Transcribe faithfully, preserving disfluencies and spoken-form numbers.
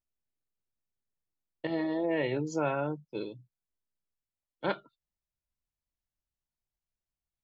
É, exato. Ah,